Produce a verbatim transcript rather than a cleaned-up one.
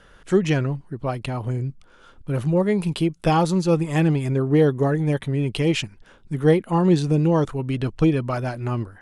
"True, General," replied Calhoun, "but if Morgan can keep thousands of the enemy in the rear guarding their communication, the great armies of the North will be depleted by that number."